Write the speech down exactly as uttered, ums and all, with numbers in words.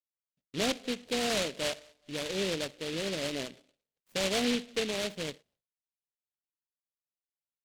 Natuke aega ja eelat ei ole enam, sa vahid tema asjad.